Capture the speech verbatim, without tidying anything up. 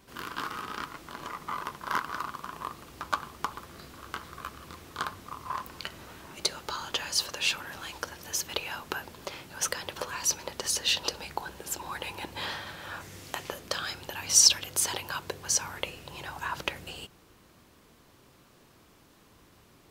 I do apologize for the shorter length of this video, but it was kind of a last minute decision to make one this morning, and at the time that I started setting up, it was already, you know, after eight.